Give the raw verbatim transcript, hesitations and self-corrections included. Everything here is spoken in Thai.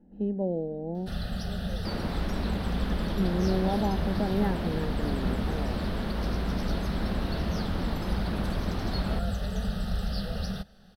พี่โบหนูรู้ว่าบอสเขาจะไม่อยากทำงานกับหนู